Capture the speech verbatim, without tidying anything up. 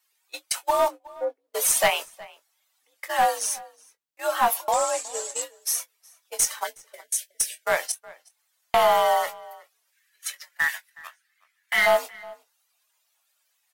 it won't be the same because you have already lost his confidence first, and and